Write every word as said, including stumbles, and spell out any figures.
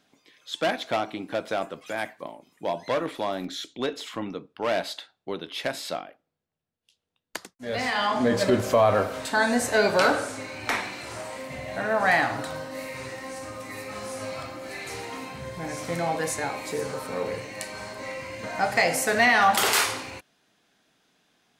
Spatchcocking cuts out the backbone, while butterflying splits from the breast or the chest side. Yes, now, makes good fodder. Turn this over, turn it around. I'm going to clean all this out too before we... Okay, so now